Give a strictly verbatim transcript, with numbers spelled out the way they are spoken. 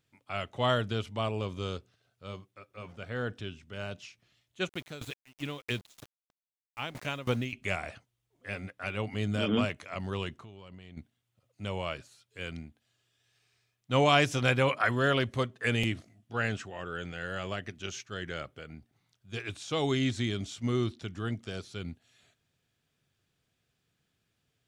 I acquired this bottle of the of of the Heritage batch just because, you know, it's I'm kind of a neat guy, and I don't mean that mm-hmm. like I'm really cool. I mean no ice and no ice, and I don't. I rarely put any branch water in there. I like it just straight up, and th- it's so easy and smooth to drink this. And